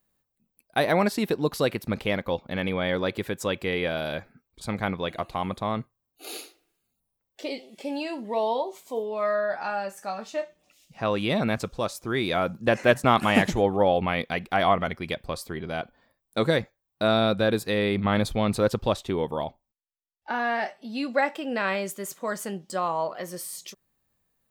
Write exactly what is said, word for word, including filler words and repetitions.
I, I want to see if it looks like it's mechanical in any way, or like if it's like a uh, some kind of like automaton. Can Can you roll for uh, scholarship? Hell yeah, and that's a plus three. Uh, that that's not my actual roll. My I, I automatically get plus three to that. Okay, uh, that is a minus one, so that's a plus two overall. Uh, you recognize this porcelain doll as a str-